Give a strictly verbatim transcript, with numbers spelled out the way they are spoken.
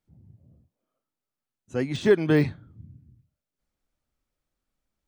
Say, you shouldn't be.